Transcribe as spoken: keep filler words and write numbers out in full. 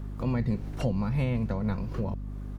ก็หมายถึงผมมาแห้งแต่ว่าหนังหัว